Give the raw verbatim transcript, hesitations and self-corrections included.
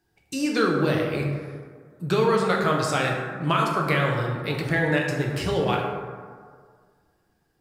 Either way, Go Rosen dot com decided miles per gallon and comparing that to the kilowatt